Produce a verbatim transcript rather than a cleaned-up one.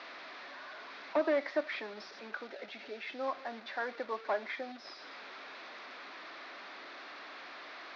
Other exceptions include educational and charitable functions.